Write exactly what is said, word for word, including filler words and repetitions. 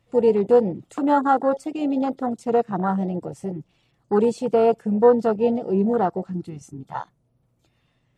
뿌리를 둔 투명하고 책임있는 통치를 강화하는 것은 우리 시대의 근본적인 의무라고 강조했습니다.